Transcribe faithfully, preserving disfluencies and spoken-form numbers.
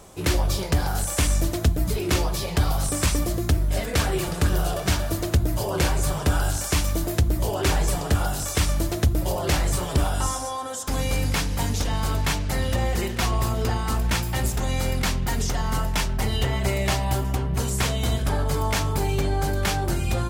Watching us, they watching us. Everybody in the club, all eyes on us, all eyes on us, all eyes on us. I wanna scream and shout and let it all out, and scream and shout and let it out. We're saying oh, we are, we are.